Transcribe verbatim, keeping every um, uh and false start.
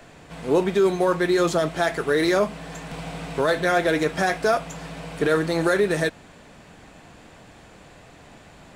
And we'll be doing more videos on Packet Radio. But right now I got to get packed up, get everything ready to head